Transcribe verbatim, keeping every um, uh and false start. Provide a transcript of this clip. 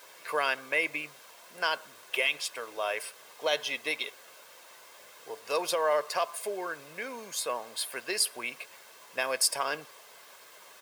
Crime maybe, not gangster life. Glad you dig it. Well, those are our top four new songs for this week. Now it's time